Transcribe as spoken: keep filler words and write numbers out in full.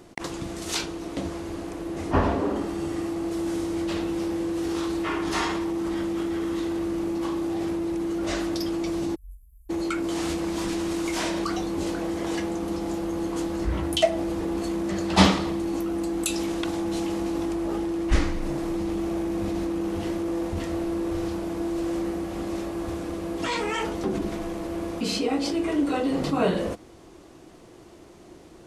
Is she actually going to go to the toilet?